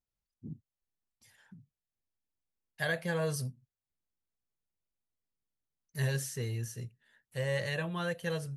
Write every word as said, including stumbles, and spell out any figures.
Era aquelas. É, eu sei, eu sei. É, era uma daquelas